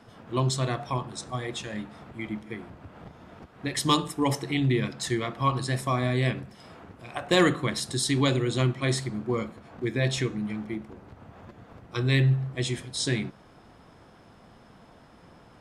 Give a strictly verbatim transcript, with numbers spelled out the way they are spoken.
alongside our partners I H A, U D P. Next month we're off to India to our partners F I A M at their request to see whether a zone play scheme would work with their children and young people. And then, as you've seen,